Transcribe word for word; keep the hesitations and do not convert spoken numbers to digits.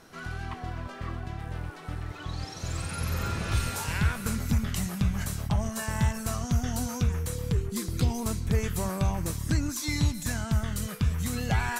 You're gonna pay for all the things you've done. You lie.